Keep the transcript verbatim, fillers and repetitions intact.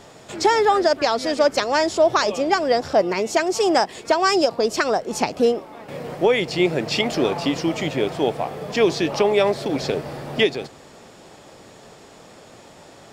陈时中则表示说，蒋万安说话已经让人很难相信了。蒋万安也回呛了，一起来听。我已经很清楚地提出具体的做法，就是中央速审业者。